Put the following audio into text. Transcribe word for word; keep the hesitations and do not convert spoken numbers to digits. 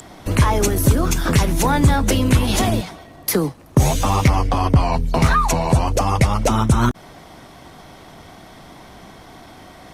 I was you, I'd wanna be me. Hey, two.